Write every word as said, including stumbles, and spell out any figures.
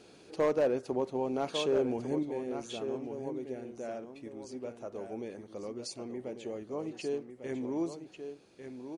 تا در ارتباط با نقش مهم زنان به ما بگن در پیروزی و تداوم انقلاب اسلامی و جایگاهی که امروز